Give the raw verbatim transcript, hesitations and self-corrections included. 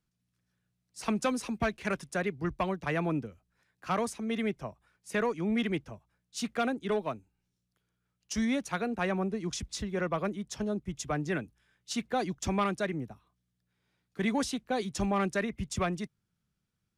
삼 점 삼팔 캐럿짜리 물방울 다이아몬드, 가로 삼 밀리미터, 세로 육 밀리미터, 시가는 일억 원. 주위에 작은 다이아몬드 육십칠 개를 박은 이 천연 비치 반지는 시가 육천만 원짜리입니다. 그리고 시가 이천만 원짜리 비치 반지